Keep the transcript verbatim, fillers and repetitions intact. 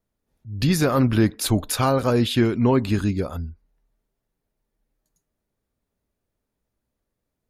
Dieser Anblick zog zahlreiche Neugierige an.